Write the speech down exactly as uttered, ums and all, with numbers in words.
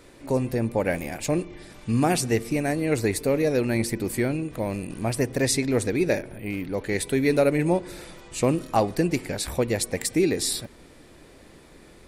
contemporánea. Son más de cien años de historia de una institución con más de tres siglos de vida, y lo que estoy viendo ahora mismo son auténticas joyas textiles.